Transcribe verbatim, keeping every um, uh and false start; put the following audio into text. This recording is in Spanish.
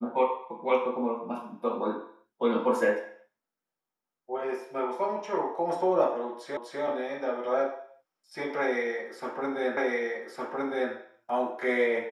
Mejor, ¿cuál fue como más o el mejor set? Pues me gustó mucho cómo estuvo la producción, ¿eh? La verdad, siempre sorprenden, eh, sorprenden, aunque